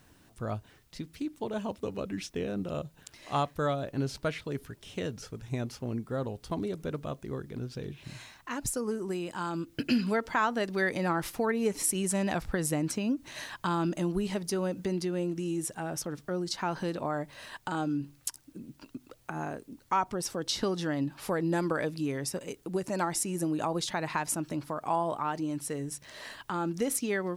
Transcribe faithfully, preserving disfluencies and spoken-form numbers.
opera to people to help them understand uh, opera, and especially for kids with Hansel and Gretel. Tell me a bit about the organization. Absolutely. Um, we're proud that we're in our fortieth season of presenting, um, and we have doing, been doing these uh, sort of early childhood or um, Uh, operas for children for a number of years. So it, within our season, we always try to have something for all audiences. Um, this year, we're